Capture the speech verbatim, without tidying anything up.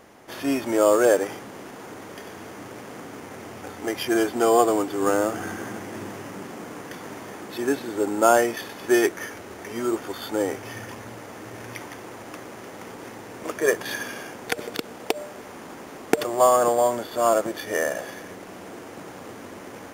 sees me already. Let's make sure there's no other ones around. See, this is a nice, thick, beautiful snake. Look at it. The line along the side of its head.